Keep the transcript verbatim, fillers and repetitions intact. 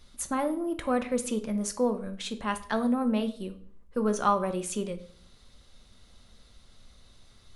Smilingly toward her seat in the schoolroom, she passed Eleanor Mayhew, who was already seated.